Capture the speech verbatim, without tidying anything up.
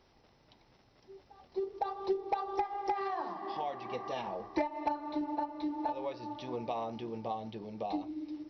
Hard to get down. Otherwise it's doing ba and doing ba and doing ba.